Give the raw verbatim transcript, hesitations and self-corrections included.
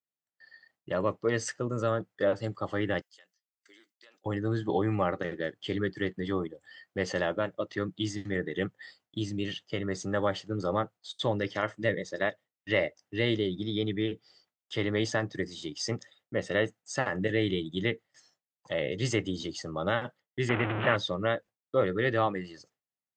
Ya bak böyle sıkıldığın zaman biraz hem kafayı da açacaksın. Çocukken oynadığımız bir oyun vardı evde. Kelime türetmeci oyunu. Mesela ben atıyorum İzmir derim. İzmir kelimesinde başladığım zaman sondaki harf ne mesela? R. R ile ilgili yeni bir kelimeyi sen türeteceksin. Mesela sen de R ile ilgili e, Rize diyeceksin bana. Rize dedikten sonra böyle böyle devam edeceğiz.